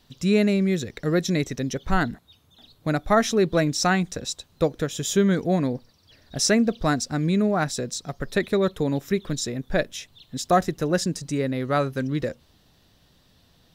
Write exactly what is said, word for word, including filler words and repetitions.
D N A music originated in Japan, when a partially blind scientist, Doctor Susumu Ono, assigned the plant's amino acids a particular tonal frequency and pitch, and started to listen to D N A rather than read it.